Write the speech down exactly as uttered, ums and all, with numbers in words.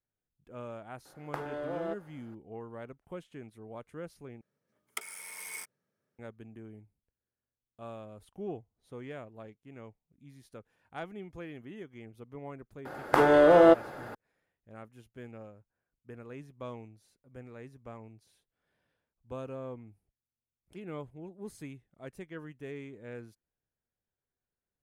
uh, ask someone to do an interview or write up questions or watch wrestling. I've been doing uh school, so yeah, like, you know, easy stuff. I haven't even played any video games. I've been wanting to play, and I've just been uh been a lazy bones. I've been a lazy bones, but um, you know, we'll we'll see. I take every day as